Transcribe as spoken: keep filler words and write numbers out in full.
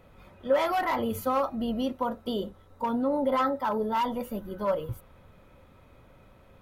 Luego realizó "Vivir por ti", con un gran caudal de seguidores.